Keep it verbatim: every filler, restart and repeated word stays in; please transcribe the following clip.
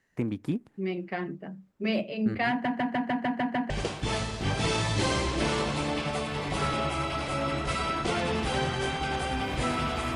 Timbiquí. Me encanta. Me Ujú. encanta. Ta, ta, ta, ta, ta, ta, ta.